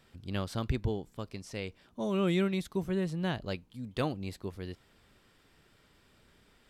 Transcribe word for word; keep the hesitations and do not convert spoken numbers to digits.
You know, some people fucking say, oh, no, you don't need school for this and that. Like, you don't need school for this.